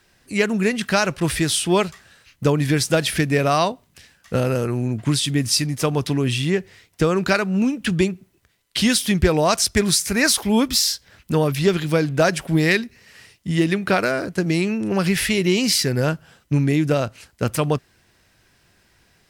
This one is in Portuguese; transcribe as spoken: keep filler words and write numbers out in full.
E era um grande cara, professor da Universidade Federal, no curso de Medicina e Traumatologia. Então era um cara muito bem quisto em Pelotas, pelos três clubes, não havia rivalidade com ele. E ele é um cara também, uma referência, né, no meio da, da traumatologia.